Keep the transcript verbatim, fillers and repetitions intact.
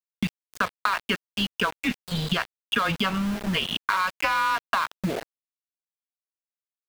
十八日至九月二日，在印尼雅加達和